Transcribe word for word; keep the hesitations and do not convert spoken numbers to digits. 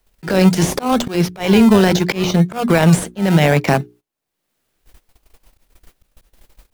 Going to start with bilingual education programs in America.